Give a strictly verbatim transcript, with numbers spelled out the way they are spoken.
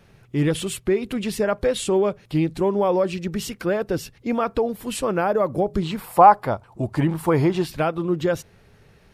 Ele é suspeito de ser a pessoa que entrou numa loja de bicicletas e matou um funcionário a golpes de faca. O crime foi registrado no dia